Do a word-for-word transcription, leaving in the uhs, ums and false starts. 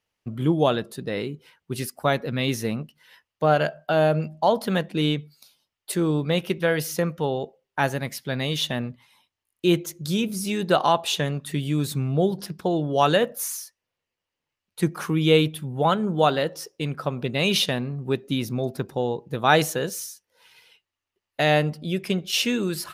Blue Wallet today, which is quite amazing. But um, ultimately, to make it very simple as an explanation, it gives you the option to use multiple wallets to create one wallet in combination with these multiple devices. And you can choose